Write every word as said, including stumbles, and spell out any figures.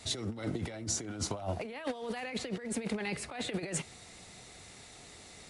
Children won't be going soon as well. Yeah, well, that actually brings me to my next question, because